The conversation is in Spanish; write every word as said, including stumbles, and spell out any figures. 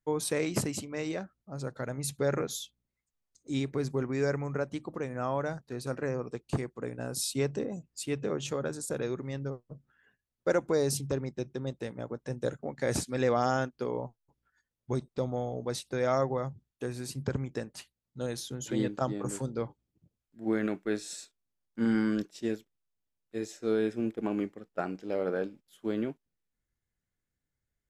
o seis, seis y media a sacar a mis perros y pues vuelvo y duermo un ratico, por ahí una hora, entonces alrededor de que por ahí unas siete, siete, ocho horas estaré durmiendo, pero pues intermitentemente me hago entender como que a veces me levanto, voy, tomo un vasito de agua, entonces es intermitente, no es un Sí, sueño tan entiendo. profundo. Bueno, pues mm, sí, es, eso es un tema muy importante, la verdad, el sueño.